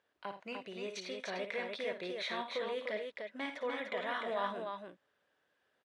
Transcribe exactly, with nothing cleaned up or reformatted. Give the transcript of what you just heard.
अपने पीएचडी कार्यक्रम की अपेक्षाओं को लेकर मैं थोड़ा डरा हुआ हूँ।